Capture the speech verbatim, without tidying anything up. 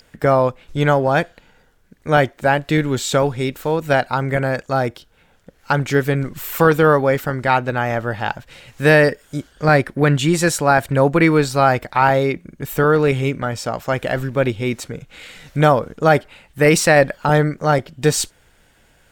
go, you know what? Like, that dude was so hateful that I'm gonna, like, I'm driven further away from God than I ever have. The, like, when Jesus left, nobody was like, I thoroughly hate myself. Like, everybody hates me. No, like, they said, I'm, like, despite